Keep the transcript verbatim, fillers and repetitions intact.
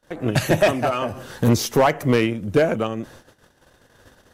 lightning to come down and strike me dead on